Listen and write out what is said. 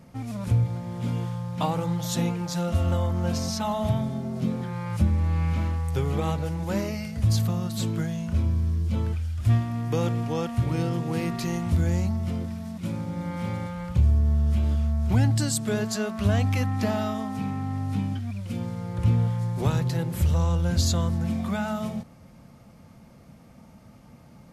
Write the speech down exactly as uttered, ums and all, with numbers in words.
Autumn sings a lonely song, the robin waits for spring, but what will waiting bring? Winter spreads a blanket down, white and flawless on the ground.